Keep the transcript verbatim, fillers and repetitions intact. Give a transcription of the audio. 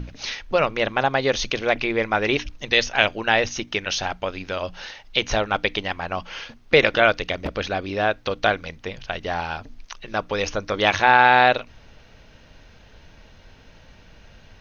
Bueno, mi hermana mayor sí que es verdad que vive en Madrid, entonces alguna vez sí que nos ha podido echar una pequeña mano, pero claro, te cambia pues la vida totalmente, o sea, ya no puedes tanto viajar.